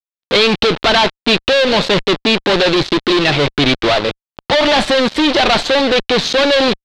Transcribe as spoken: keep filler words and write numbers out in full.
en que practiquemos este tipo de disciplinas espirituales, por la sencilla razón de que son el